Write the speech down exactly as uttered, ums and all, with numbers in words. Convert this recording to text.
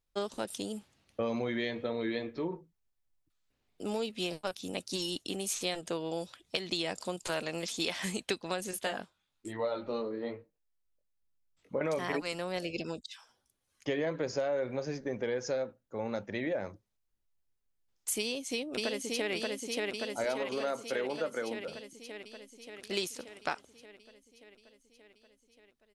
Todo, Joaquín, Todo muy bien, todo muy bien. ¿Tú? muy bien, Joaquín, aquí iniciando el día con toda la energía. ¿Y tú cómo has estado? Igual, todo bien. Bueno, Ah, quería, bueno, me alegré mucho. quería empezar, no sé si te interesa, con una trivia. Sí, sí, me parece chévere, parece chévere, parece Hagamos chévere, una parece chévere, pregunta, parece chévere, pregunta. parece chévere, parece chévere. Listo, va.